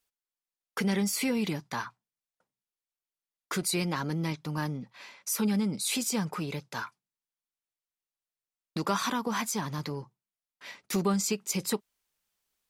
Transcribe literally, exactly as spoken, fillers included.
그날은 수요일이었다. 그 주의 남은 날 동안 소녀는 쉬지 않고 일했다. 누가 하라고 하지 않아도 두 번씩 재촉